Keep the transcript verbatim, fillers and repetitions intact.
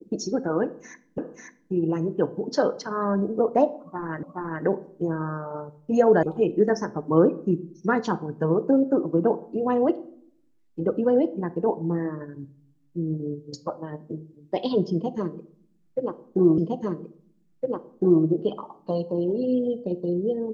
vị trí của tớ ấy, thì là những kiểu hỗ trợ cho những đội dev và và đội uh, pê ô đấy có thể đưa ra sản phẩm mới. Thì vai trò của tớ tương tự với đội u i u ích. Thì đội u i u ích là cái đội mà um, gọi là vẽ hành trình khách hàng ấy. Tức là từ khách hàng ấy. Tức là từ những cái cái cái cái cái